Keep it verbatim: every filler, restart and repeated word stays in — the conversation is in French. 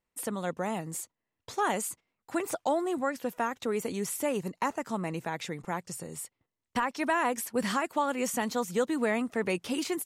similar brands. Plus, Quince only works with factories that use safe and ethical manufacturing practices. Pack your bags with high-quality essentials you'll be wearing for vacations